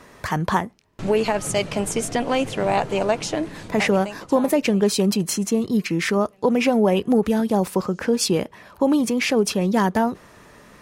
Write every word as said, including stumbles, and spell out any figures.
谈判。We have said consistently throughout the election. 他说，我们在整个选举期间一直说，我们认为目标要符合科学，我们已经授权亚当